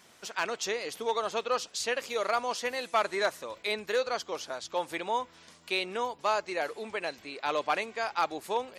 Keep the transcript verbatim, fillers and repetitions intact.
Anoche estuvo con nosotros Sergio Ramos en el partidazo. Entre otras cosas, confirmó que no va a tirar un penalti a Loparenka, a Buffon